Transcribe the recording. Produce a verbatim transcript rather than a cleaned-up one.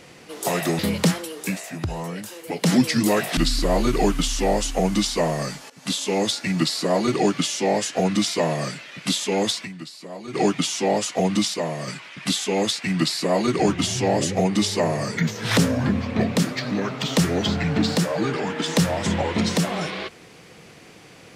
I don't know if you mind, but would you like the salad or the sauce on the side? The sauce in the salad or the sauce on the side? The sauce in the salad or the sauce on the side? The sauce in the salad or the sauce on the side? If you mind, but would you like the sauce in the salad or the sauce on the side?